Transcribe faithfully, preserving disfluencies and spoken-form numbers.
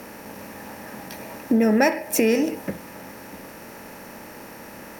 نمثل